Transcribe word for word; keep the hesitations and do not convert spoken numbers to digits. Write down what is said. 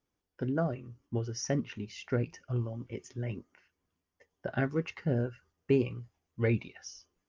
The line was essentially straight along its length, the average curve being radius.